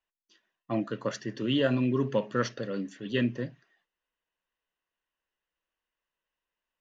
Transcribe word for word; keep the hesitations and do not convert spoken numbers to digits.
Aunque constituían un grupo próspero e influyente,